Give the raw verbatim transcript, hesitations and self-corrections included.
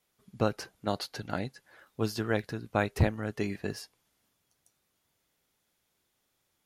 But Not Tonight was directed by Tamra Davis.